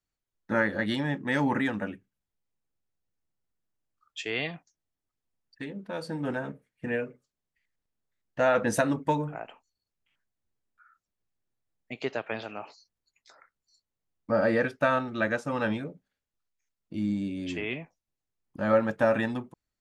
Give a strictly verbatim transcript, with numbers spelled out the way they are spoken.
Ay, aquí me, medio aburrido en realidad. Sí, Sí, no estaba haciendo nada en general. Estaba pensando un poco. claro. ¿En qué estás pensando? Bueno, ayer estaba en la casa de un amigo y Sí, a ver, me estaba riendo un poco.